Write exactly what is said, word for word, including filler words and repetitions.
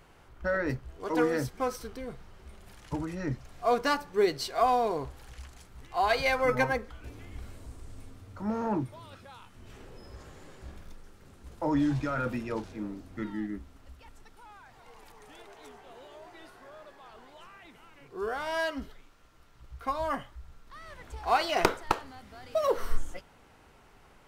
Hurry. What Over are we here. supposed to do? Over here. Oh, that bridge. Oh. Oh yeah, we're Come gonna... On. Come on. Oh, you gotta be joking. Good, good, good. Run! Car! Oh yeah! Woo.